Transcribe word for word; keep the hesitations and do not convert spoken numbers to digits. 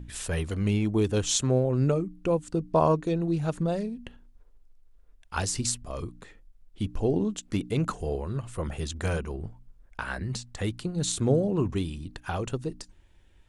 Favour me with a small note of the bargain we have made." As he spoke, he pulled the inkhorn from his girdle, and, taking a small reed out of it,